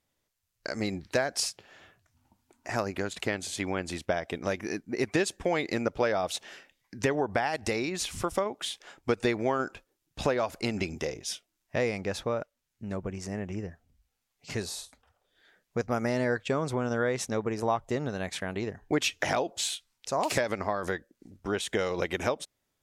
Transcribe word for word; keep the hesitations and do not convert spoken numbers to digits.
I mean, that's hell. He goes to Kansas, he wins, he's back. And like at this point in the playoffs, there were bad days for folks, but they weren't playoff ending days. Hey, and guess what? Nobody's in it either. Because with my man Eric Jones winning the race, nobody's locked into the next round either. Which helps. It's awesome. Kevin Harvick, Briscoe, like it helps